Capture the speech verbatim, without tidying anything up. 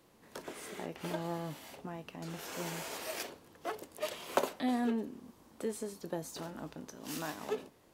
It's like more my kind of thing. And this is the best one up until now.